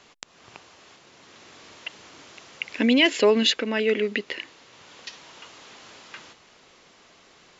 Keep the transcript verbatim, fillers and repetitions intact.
А меня солнышко мое любит.